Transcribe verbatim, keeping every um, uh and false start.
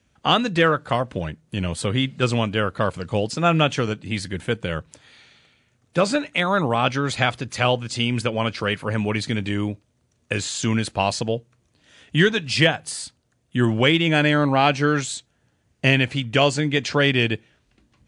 On the Derek Carr point, you know, so he doesn't want Derek Carr for the Colts, and I'm not sure that he's a good fit there. Doesn't Aaron Rodgers have to tell the teams that want to trade for him what he's going to do as soon as possible? You're the Jets. You're waiting on Aaron Rodgers, and if he doesn't get traded,